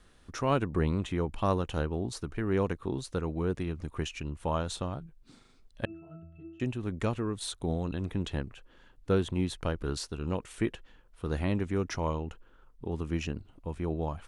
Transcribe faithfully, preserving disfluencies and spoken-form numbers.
Try to bring to your parlour tables the periodicals that are worthy of the Christian fireside, and try to pitch into the gutter of scorn and contempt those newspapers that are not fit for the hand of your child or the vision of your wife.